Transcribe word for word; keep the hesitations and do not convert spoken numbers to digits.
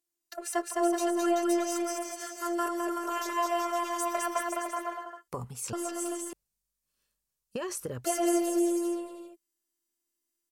Pomysl. Jastrab.